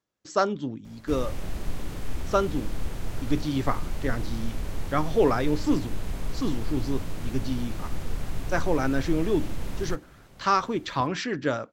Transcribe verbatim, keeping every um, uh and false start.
三组一个三组一个记忆法这样记忆，然后后来用四组四组数字一个记忆法，再后来呢是用六组，就是他会尝试着